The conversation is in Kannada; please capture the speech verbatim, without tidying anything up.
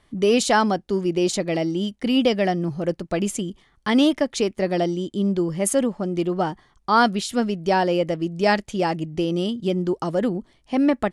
ದೇಶ ಮತ್ತು ವಿದೇಶಗಳಲ್ಲಿ ಕ್ರೀಡೆಗಳನ್ನು ಹೊರತುಪಡಿಸಿ ಅನೇಕ ಕ್ಷೇತ್ರಗಳಲ್ಲಿ ಇಂದು ಹೆಸರು ಹೊಂದಿರುವ ಆ ವಿಶ್ವವಿದ್ಯಾಲಯದ ವಿದ್ಯಾರ್ಥಿಯಾಗಿದ್ದೇನೆ ಎಂದು ಅವರು ಹೆಮ್ಮೆಪಟ್ಟರು.